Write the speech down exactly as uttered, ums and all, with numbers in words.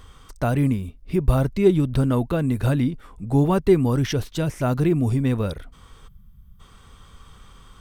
तारिणी ही भारतीय युद्धनौका निघाली गोवा ते मॉरिशसच्या सागरी मोहिमेवर.